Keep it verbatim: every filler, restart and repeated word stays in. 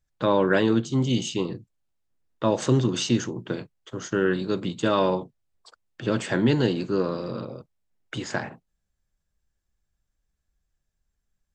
到燃油经济性，到分组系数，对，就是一个比较比较全面的一个比赛。